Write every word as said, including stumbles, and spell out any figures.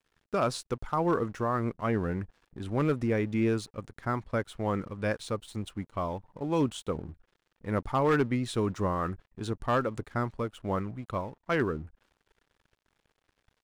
Thus, the power of drawing iron is one of the ideas of the complex one of that substance we call a lodestone, and a power to be so drawn is a part of the complex one we call iron.